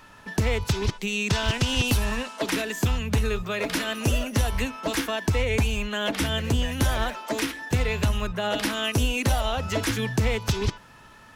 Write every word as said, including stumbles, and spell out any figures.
झूठी रानी सुन ओ गल सुन दिल भर जानी जग वफा तेरी नादानी ना कोई तेरे गम दा हानी राज झूठे झूठ